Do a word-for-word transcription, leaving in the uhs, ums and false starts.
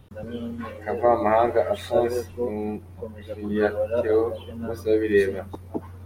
Kavamahanga Alphonse n'Umuvunyira Theo Bosebabireba.